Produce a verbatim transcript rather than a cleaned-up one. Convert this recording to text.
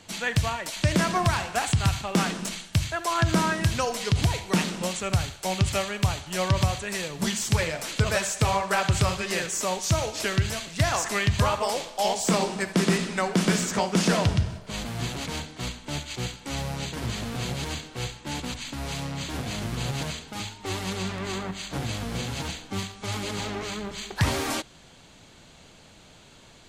They bite. They never write. That's not polite. Am I lying? No, you're quite right. Well, tonight, on this very mic, you're about to hear, we swear, the, the best star rappers of the year. So, so cheerio, yell, scream, bravo. Also, if you didn't know, this is called the show.